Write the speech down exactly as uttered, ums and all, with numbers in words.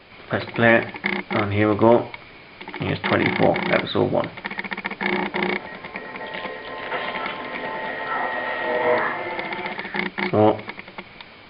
Press play, and here we go. Here's twenty-four, episode one. So